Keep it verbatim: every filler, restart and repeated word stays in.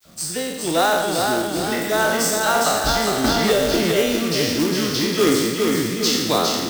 Veiculados, publicados a partir do dia primeiro de julho de dois mil e vinte e quatro.